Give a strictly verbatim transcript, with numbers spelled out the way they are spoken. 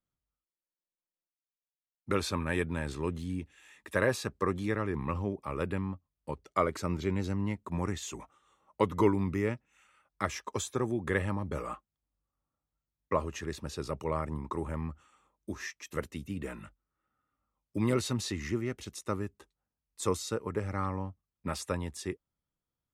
Byl jsem na jedné z lodí, které se prodíraly mlhou a ledem od Alexandřiny země k Morisu, od Kolumbie až k ostrovu Grahama Bella. Plahočili jsme se za polárním kruhem už čtvrtý týden. Uměl jsem si živě představit, co se odehrálo na stanici